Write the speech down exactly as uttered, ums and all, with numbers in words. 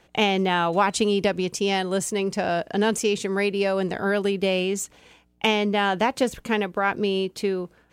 and uh, watching E W T N, listening to Annunciation Radio in the early days. And uh, that just kind of brought me to